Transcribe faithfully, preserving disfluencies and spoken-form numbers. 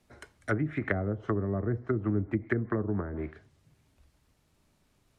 Edificada sobre les restes d'un antic temple romànic.